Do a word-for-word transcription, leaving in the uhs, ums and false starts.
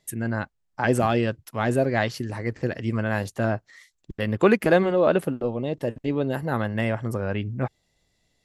ان انا عايز اعيط وعايز ارجع اعيش الحاجات القديمه اللي انا عشتها. لان كل الكلام اللي هو قاله في الاغنيه تقريبا ان احنا عملناه واحنا صغيرين.